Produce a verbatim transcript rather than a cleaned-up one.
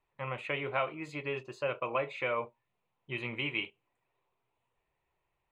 And I'm going to show you how easy it is to set up a light show using Vivi.